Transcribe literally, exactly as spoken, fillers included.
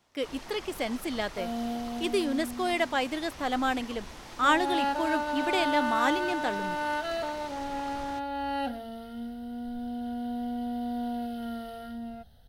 ഇത്രയ്ക്ക് സെൻസ് ഇല്ലാത്ത. ഇത് യുനെസ്കോയുടെ പൈതൃക സ്ഥലമാണെങ്കിലും ആളുകൾ ഇപ്പോഴും ഇവിടെയെല്ലാം മാലിന്യം തള്ളുന്നു.